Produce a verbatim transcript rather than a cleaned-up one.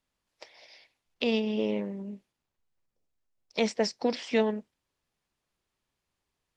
Em, esta excursión